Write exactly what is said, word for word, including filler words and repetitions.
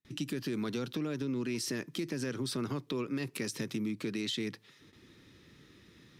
kikötő magyar tulajdonú része kétezer-huszonhattól megkezdheti működését.